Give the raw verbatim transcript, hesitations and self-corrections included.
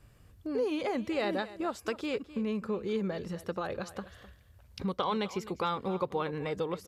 Niin, en tiedä. Jostakin niin kuin ihmeellisestä paikasta. Mutta onneksi siis kukaan ulkopuolinen ei tullut